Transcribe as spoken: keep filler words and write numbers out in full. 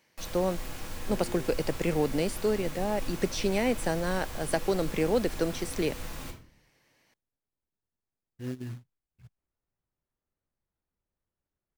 что, ну, поскольку это природная история, да, и подчиняется она законам природы в том числе. Мгм.